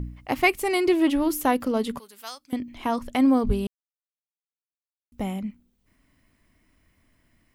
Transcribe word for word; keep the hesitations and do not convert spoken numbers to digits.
affects an individual's psychological development, health, and well-being. Ban.